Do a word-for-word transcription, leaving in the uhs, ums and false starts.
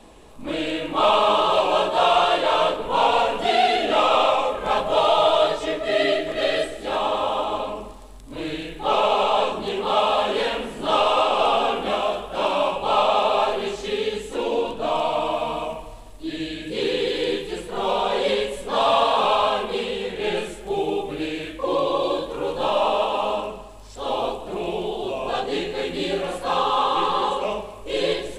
Ми молодая гвардія рабочих і крестьян. Ми поднимаем знамя, товарищи, сюда. Идите строить с нами республику труда, чтоб труд владыкой мира стал, и